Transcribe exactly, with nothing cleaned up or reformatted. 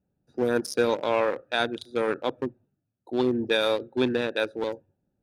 Plan sell our addresses are in Upper Glendale, Gwinnett as well.